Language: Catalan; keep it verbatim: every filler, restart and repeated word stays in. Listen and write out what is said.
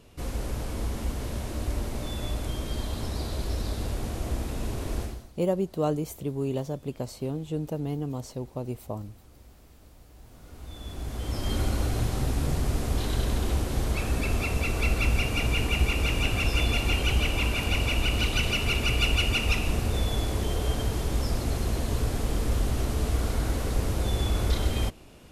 Era habitual distribuir les aplicacions juntament amb el seu codi font.